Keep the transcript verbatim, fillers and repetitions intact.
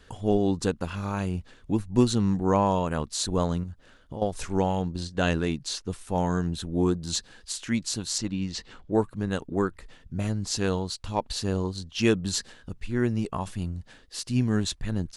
holds at the high, with bosom broad outswelling. All throbs, dilates the farms, woods, streets of cities, workmen at work, mansails, topsails, jibs appear in the offing, steamers pennant